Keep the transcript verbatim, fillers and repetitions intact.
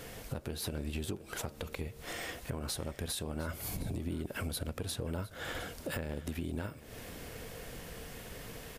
la persona di Gesù, il fatto che è una sola persona divina, è una sola persona eh, divina,